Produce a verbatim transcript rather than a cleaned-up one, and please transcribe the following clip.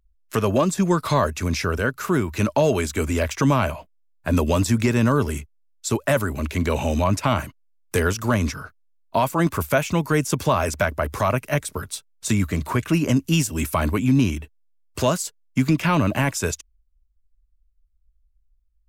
For the ones who work hard to ensure their crew can always go the extra mile, and the ones who get in early so everyone can go home on time, there's Grainger, offering professional-grade supplies backed by product experts so you can quickly and easily find what you need. Plus, you can count on access to